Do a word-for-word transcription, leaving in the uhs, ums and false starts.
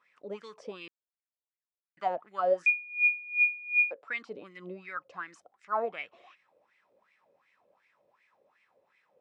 legal team that was printed in the New York Times Friday.